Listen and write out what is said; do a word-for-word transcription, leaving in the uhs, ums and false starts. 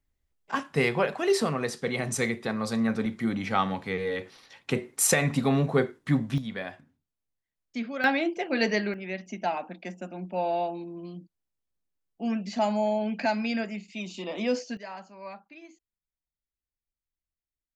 A te, qual- quali sono le esperienze che ti hanno segnato di più, diciamo, che, che senti comunque più vive? Sicuramente quelle dell'università, perché è stato un po' un, un, diciamo, un cammino difficile. Io ho studiato a Pisa